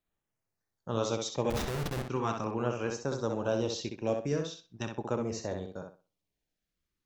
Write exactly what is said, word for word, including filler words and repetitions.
En les excavacions hem trobat algunes restes de muralles ciclòpies d'època micènica.